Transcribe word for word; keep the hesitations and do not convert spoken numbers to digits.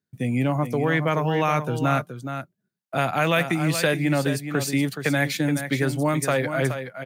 thing. You don't have to worry about a whole lot. There's not, there's not, uh, I like that you said, you know, these perceived connections, because once I, I,